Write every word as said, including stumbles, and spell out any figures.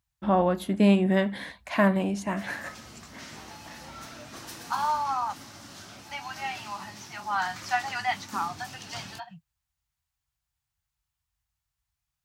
然后我去电影院看了一下。哦，那部电影我很喜欢，虽然它有点长，但是这部电影真的很